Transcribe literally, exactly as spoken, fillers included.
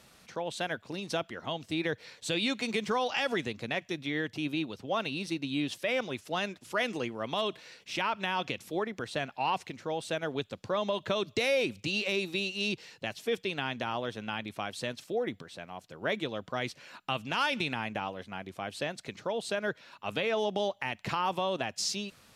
Control Center cleans up your home theater so you can control everything connected to your T V with one easy-to-use, family-friendly remote. Shop now. Get forty percent off Control Center with the promo code DAVE, D A V E. That's fifty-nine dollars and ninety-five cents, forty percent off the regular price of ninety-nine dollars and ninety-five cents. Control Center available at Cavo. That's C